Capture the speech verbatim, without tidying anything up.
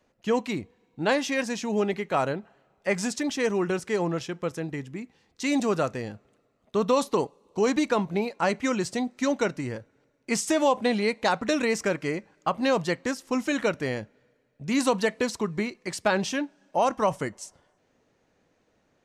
क्योंकि नए shares issue होने के कारण एग्जिस्टिंग शेयर होल्डर्स के ओनरशिप परसेंटेज भी चेंज हो जाते हैं। तो दोस्तों, कोई भी कंपनी आईपीओ लिस्टिंग क्यों करती है? इससे वो अपने लिए कैपिटल रेस करके अपने ऑब्जेक्टिव्स फुलफिल करते हैं। These objectives could be expansion और प्रॉफिट्स।